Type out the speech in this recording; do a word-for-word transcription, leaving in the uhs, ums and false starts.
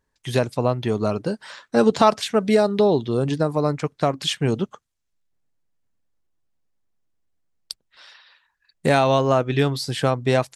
güzel falan diyorlardı. Ve bu tartışma bir anda oldu. Önceden falan çok tartışmıyorduk. Ya vallahi biliyor musun şu an bir hafta